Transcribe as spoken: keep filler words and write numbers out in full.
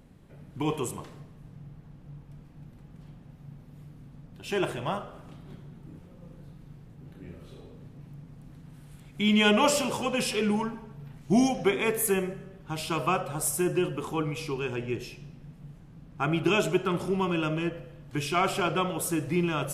באותו זמן. קשה לכם, אה? עניינו של חודש אלול הוא בעצם השבת הסדר בכל מישורי היש. המדרש בתנחומה מלמד בשעה שאדם עושה דין לעצמו